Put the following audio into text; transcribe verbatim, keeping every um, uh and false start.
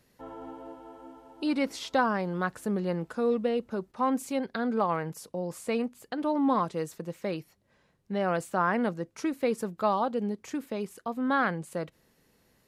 Edith Stein, Maximilian Kolbe, Pope Pontian and Lawrence, all saints and all martyrs for the faith. They are a sign of the true face of God and the true face of man, said